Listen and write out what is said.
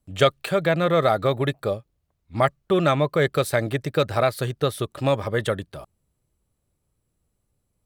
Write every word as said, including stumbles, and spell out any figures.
ଯକ୍ଷଗାନର ରାଗଗୁଡ଼ିକ ମାଟ୍ଟୁ ନାମକ ଏକ ସାଙ୍ଗୀତିକ ଧାରା ସହିତ ସୂକ୍ଷ୍ମ ଭାବେ ଜଡ଼ିତ ।